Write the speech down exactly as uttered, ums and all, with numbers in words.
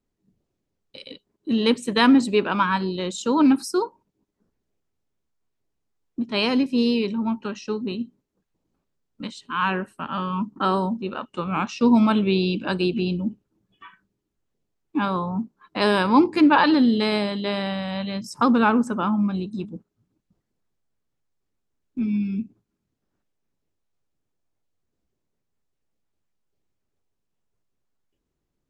اللبس ده مش بيبقى مع الشو نفسه؟ متهيألي في اللي هما بتوع الشو بي. مش عارفة، اه اه بيبقى بتوع الشو هما اللي بيبقى جايبينه. اه. آه، ممكن بقى لل... ل- لصحاب العروسة بقى هما اللي يجيبوا. مم.